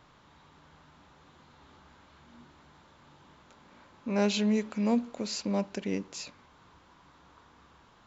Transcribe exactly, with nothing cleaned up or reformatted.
нажми кнопку смотреть